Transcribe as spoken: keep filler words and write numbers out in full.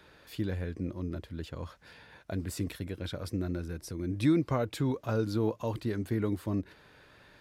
viele Helden und natürlich auch ein bisschen kriegerische Auseinandersetzungen. Dune Part zwei, also auch die Empfehlung von